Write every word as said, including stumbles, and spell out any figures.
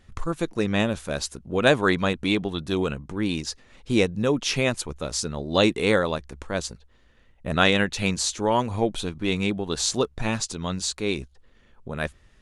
perfectly manifest that whatever he might be able to do in a breeze, he had no chance with us in a light air like the present, and I entertained strong hopes of being able to slip past him unscathed when I